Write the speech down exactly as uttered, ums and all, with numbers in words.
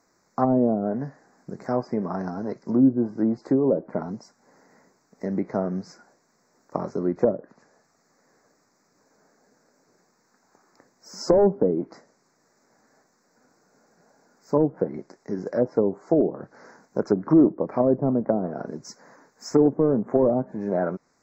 ion, the calcium ion, it loses these two electrons and becomes positively charged. Sulfate, sulfate is S O four. That's a group, a polyatomic ion. It's sulfur and four oxygen atoms.